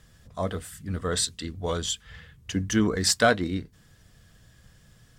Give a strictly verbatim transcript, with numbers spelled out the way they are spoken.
out of university was to do a study